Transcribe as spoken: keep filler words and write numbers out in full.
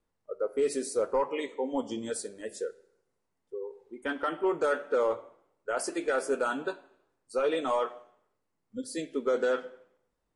uh, the face is uh, totally homogeneous in nature. So we can conclude that uh, the acetic acid and xylene are mixing together